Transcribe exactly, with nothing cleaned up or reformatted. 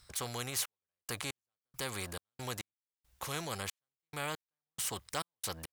जो मनीस त्या वेदनांमदीं खंय मनशांती मेळत सोदता सद्या.